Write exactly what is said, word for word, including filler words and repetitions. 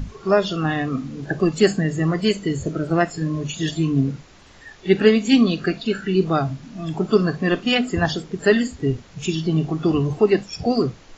слаженное такое тесное взаимодействие с образовательными учреждениями. При проведении каких-либо культурных мероприятий наши специалисты учреждений культуры выходят в школы